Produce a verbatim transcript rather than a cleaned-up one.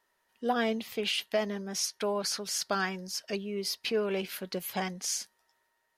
Lionfish venomous dorsal spines are used purely for defense.